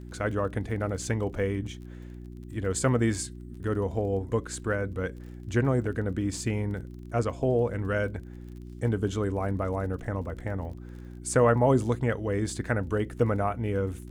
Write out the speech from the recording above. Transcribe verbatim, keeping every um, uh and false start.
side jar contained on a single page. You know, some of these go to a whole book spread, but generally they're going to be seen as a whole and read individually line by line or panel by panel. So I'm always looking at ways to kind of break the monotony of